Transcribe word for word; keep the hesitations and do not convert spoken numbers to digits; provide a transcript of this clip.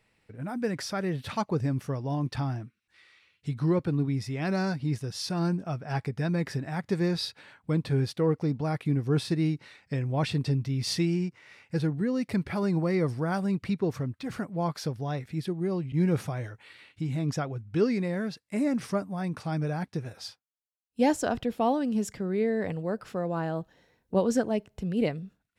And I've been excited to talk with him for a long time. He grew up in Louisiana. He's the son of academics and activists, went to historically Black university in Washington, D C. It's a really compelling way of rallying people from different walks of life. He's a real unifier. He hangs out with billionaires and frontline climate activists. Yeah, so after following his career and work for a while, what was it like to meet him?